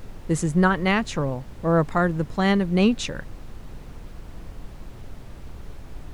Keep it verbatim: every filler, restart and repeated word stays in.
This is not natural or a part of the plan of nature.